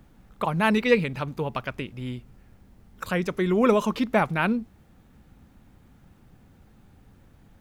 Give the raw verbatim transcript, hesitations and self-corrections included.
ก่อนหน้านี้ก็ยังเห็นทำตัวปกติดีใครจะไปรู้เลยว่าเขาคิดแบบนั้น